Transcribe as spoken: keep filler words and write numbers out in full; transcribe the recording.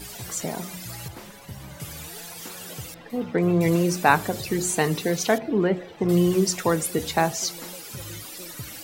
Exhale. Good. Bringing your knees back up through center. Start to lift the knees towards the chest.